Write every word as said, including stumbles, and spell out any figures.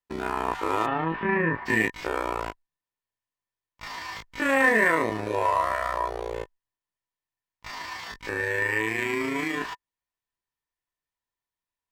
Nothing, teacher. Stay a while. Stay